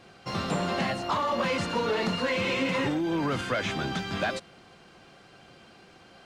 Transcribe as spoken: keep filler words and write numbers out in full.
That's always cool and clear. Cool refreshment. That's